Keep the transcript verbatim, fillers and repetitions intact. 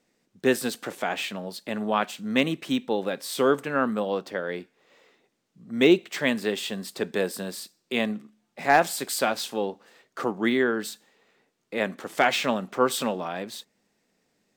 business professionals and watched many people that served in our military make transitions to business and have successful careers and professional and personal lives.